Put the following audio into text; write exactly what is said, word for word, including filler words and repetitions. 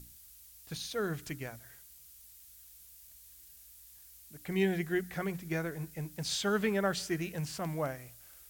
to serve together. The community group coming together and, and, and serving in our city in some way.